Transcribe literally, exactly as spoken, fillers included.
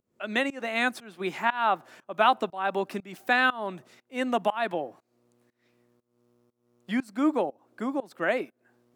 many of the answers we have about the Bible can be found in the Bible. Use Google. Google's great.